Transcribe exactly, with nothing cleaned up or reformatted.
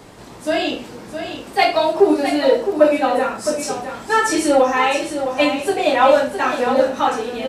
所以所以在公库就是会遇到这样的事情。那其实我还，哎、欸，这边也要问大家，我很好奇一点。